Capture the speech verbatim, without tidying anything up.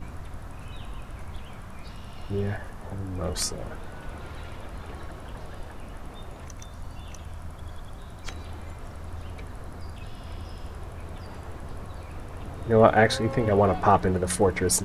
Yeah, almost there. You know what, I actually think I want to pop into the fortress